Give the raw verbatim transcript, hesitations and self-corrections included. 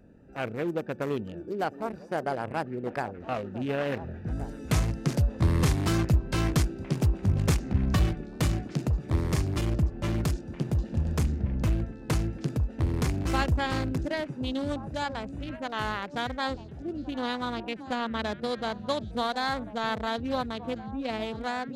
Arreu de Catalunya. La força de la ràdio local. El dia R. Passen tres minuts a les sis de la tarda. Continuem amb aquesta marató de dotze hores de ràdio amb aquest dia R.